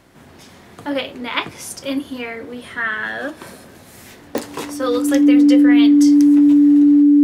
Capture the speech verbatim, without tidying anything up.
Okay, next in here we have, so it looks like there's different